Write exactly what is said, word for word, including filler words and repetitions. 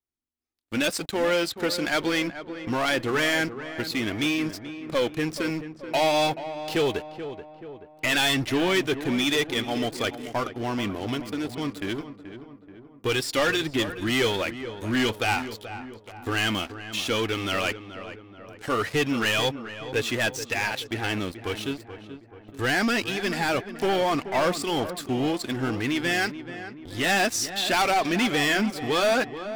Vanessa Torres, Kristen Ebeling, Mariah Duran, Christina Means, Poe Pinson, all killed it. And I enjoyed the comedic and almost like heartwarming moments in this one too. But it started to get real, like real fast. Grandma showed them their like her hidden rail that she had stashed behind those bushes. Grandma even had a full-on arsenal of tools in her minivan. Yes, shout out minivans. What?